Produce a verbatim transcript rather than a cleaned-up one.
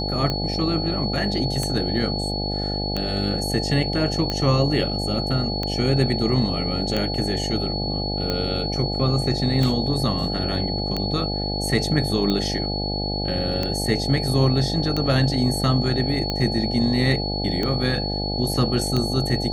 artmış olabilir ama bence ikisi de, biliyor musun? Ee, seçenekler çok çoğaldı ya. Zaten şöyle de bir durum var. Bence herkes yaşıyordur bunu. Ee, çok fazla seçeneğin olduğu zaman herhangi bir konuda seçmek zorlaşıyor. Ee, seçmek zorlaşınca da bence insan böyle bir tedirginliğe giriyor ve bu sabırsızlığı tetikliyor.